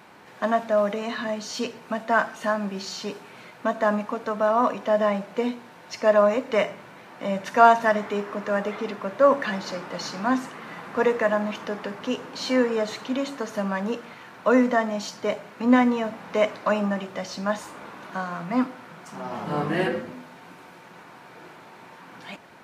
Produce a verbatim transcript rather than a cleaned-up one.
あなたを礼拝し、また賛美し、また御言葉をいただいて力を得て、えー、使わされていくことができることを感謝いたします。これからのひととき、主イエスキリスト様にお委ねして皆によってお祈りいたします。アーメン。アーメン。